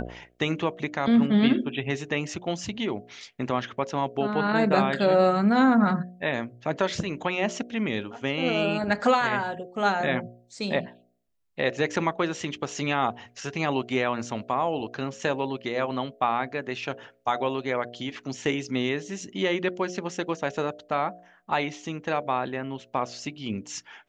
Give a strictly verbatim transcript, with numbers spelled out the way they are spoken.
tentou aplicar para um Uhum. visto de residência e conseguiu. Então, acho que pode ser uma boa Ai, oportunidade. bacana. É, então, assim, conhece primeiro, vem, Bacana, é, claro, é, claro. é. Sim. É, dizer que é uma coisa assim, tipo assim, ah, se você tem aluguel em São Paulo, cancela o aluguel, não paga, deixa, paga o aluguel aqui, fica uns seis meses, e aí depois, se você gostar de se adaptar, aí sim trabalha nos passos seguintes.